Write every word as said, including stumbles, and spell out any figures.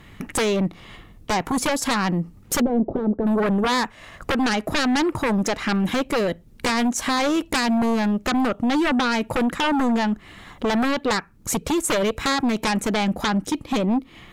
เจนแต่ผู้เชี่ยวชาญแสดงความกังวลว่ากฎหมายความมั่นคงจะทำให้เกิดการใช้การเมืองกำหนดนโยบายคนเข้าเมืองละเมิดหลักสิทธิเสรีภาพในการแสดงความคิดเห็น